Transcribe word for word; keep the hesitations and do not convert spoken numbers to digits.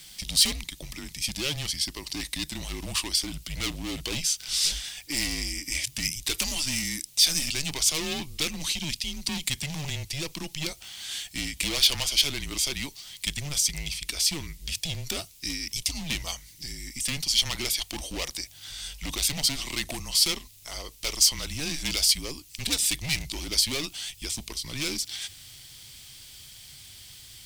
institución que cumple veintisiete años, y sepan ustedes que tenemos el orgullo de ser el primer buró del país. Eh, este, y tratamos de, ya desde el año pasado, darle un giro distinto y que tenga una entidad propia, eh, que vaya más allá del aniversario, que tenga una significación distinta, eh, y tiene un lema. Eh, este evento se llama Gracias por Jugarte. Lo que hacemos es reconocer a personalidades de la ciudad, en realidad segmentos de la ciudad y a sus personalidades,